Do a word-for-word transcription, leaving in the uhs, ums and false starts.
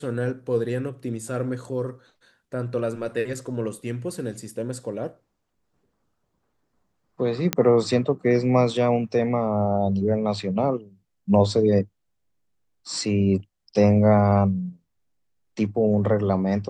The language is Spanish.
personal podrían optimizar mejor tanto las materias como los tiempos en el sistema escolar? Pues sí, pero siento que es más ya un tema a nivel nacional. No sé si tengan tipo un reglamento